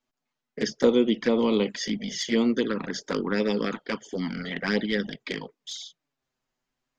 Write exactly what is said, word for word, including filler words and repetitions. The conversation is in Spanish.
Está dedicado a la exhibición de la restaurada barca funeraria de Keops.